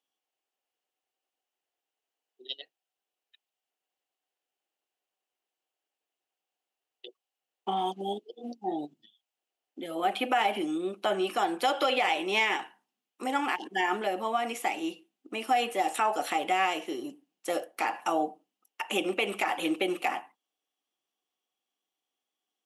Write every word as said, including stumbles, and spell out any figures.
อ๋อ เดี๋ยวอธิบายถึงตอนนี้ก่อน เจ้าตัวใหญ่เนี่ยไม่ต้องอาบน้ำเลย เพราะว่านิสัยไม่ค่อยจะเข้ากับใครได้ คือจะกัดเอา เห็นเป็นกัด เห็นเป็นกัด